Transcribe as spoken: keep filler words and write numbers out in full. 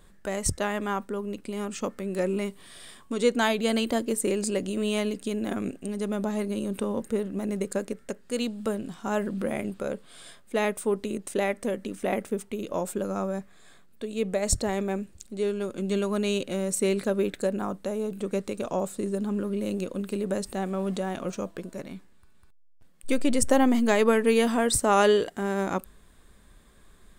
Best time है, आप लोग निकलें और शॉपिंग कर लें। मुझे इतना आइडिया नहीं था कि सेल्स लगी हुई हैं, लेकिन जब मैं बाहर गई हूँ तो फिर मैंने देखा कि तकरीबन हर ब्रांड पर flat forty, flat thirty, flat fifty of लगा हुआ है। तो ये बेस्ट टाइम है। जिन लो, जिन लोगों ने सेल का वेट करना होता है या जो कहते हैं कि ऑफ सीज़न हम लोग लेंगे, उनके लिए बेस्ट टाइम है, वो जाएं और शॉपिंग करें। क्योंकि जिस तरह महंगाई बढ़ रही है हर साल, आप